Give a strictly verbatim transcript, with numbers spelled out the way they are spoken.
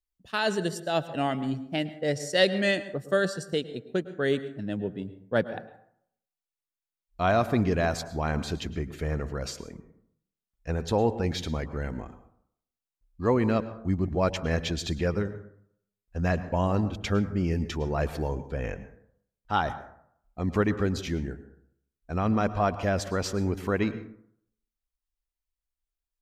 positive stuff in our Mi Gente segment. But first, let's take a quick break, and then we'll be right back. I often get asked why I'm such a big fan of wrestling, and it's all thanks to my grandma. Growing up, we would watch matches together, and that bond turned me into a lifelong fan. Hi, I'm Freddie Prinze Junior, and on my podcast, Wrestling with Freddie,